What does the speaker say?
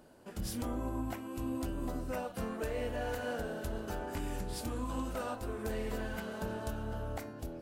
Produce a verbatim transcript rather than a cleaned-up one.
Smooth operator, smooth operator.